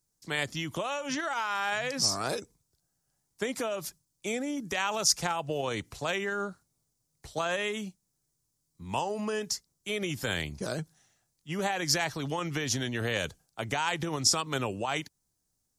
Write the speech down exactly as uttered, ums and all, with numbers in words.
Matthew, close your eyes. All right. Think of any Dallas Cowboy player, play, moment, anything. Okay. You had exactly one vision in your head. A guy doing something in a white